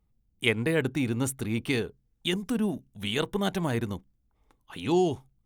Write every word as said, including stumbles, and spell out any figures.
എന്റെ അടുത്ത് ഇരുന്ന സ്ത്രീക്ക് എന്തൊരു വിയർപ്പുനാറ്റമായിരുന്നു, അയ്യോ.